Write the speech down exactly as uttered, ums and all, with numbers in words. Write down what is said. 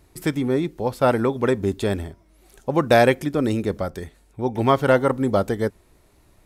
स्थिति में भी बहुत सारे लोग बड़े बेचैन हैं और वो डायरेक्टली तो नहीं कह पाते, वो घुमा फिरा कर अपनी बातें कहते